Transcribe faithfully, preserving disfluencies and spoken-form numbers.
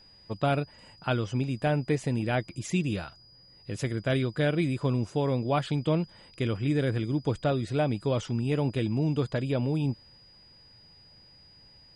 derrotar a los militantes en Irak y Siria. El secretario Kerry dijo en un foro en Washington que los líderes del grupo Estado Islámico asumieron que el mundo estaría muy